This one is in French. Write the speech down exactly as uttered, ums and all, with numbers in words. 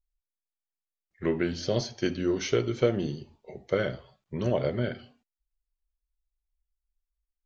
L'obéissance était due au chef de famille, au père, non à la mère.